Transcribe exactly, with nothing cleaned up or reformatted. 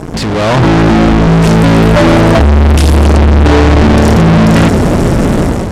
Too well.